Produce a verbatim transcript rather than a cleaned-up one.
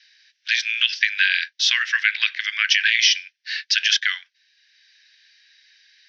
There's nothing there. Sorry for having lack of imagination to just go,